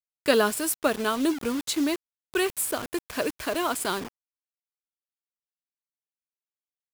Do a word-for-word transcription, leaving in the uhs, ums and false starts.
Classes پرناونہٕ برٛونٛہہ چھ مےٚ پرٛیتھ ساتہٕ تھرٕ تھرٕ آسان۔